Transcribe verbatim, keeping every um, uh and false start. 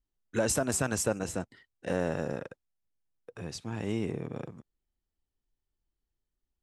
لا، استنى استنى استنى استنى. آه... آه، اسمها ايه؟